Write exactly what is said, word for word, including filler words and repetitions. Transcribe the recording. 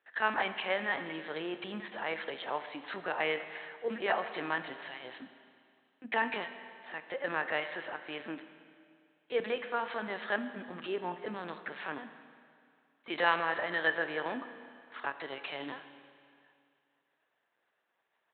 kam ein Kellner in Livree diensteifrig auf sie zugeeilt, um ihr auf dem Mantel zu helfen. »Danke«, sagte Emma geistesabwesend. Ihr Blick war von der fremden Umgebung immer noch gefangen. »Die Dame hat eine Reservierung?« fragte der Kellner.